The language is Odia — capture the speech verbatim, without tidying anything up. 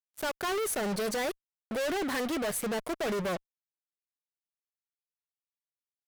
ସକାଳୁ ସଞ୍ଜ ଯାଏ ଗୋଡ଼ ଭାଙ୍ଗି ବସିବାକୁ ପଡ଼ିବ।